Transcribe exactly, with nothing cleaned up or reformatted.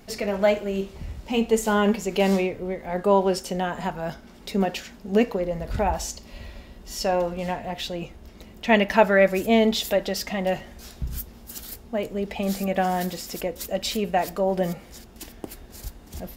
I'm just going to lightly paint this on because again, we, we our goal was to not have a too much liquid in the crust. So you're not actually trying to cover every inch, but just kind of lightly painting it on just to get achieve that golden